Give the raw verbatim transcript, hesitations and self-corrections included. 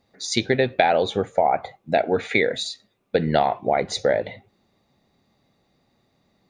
Secretive battles were fought that were fierce, but not widespread.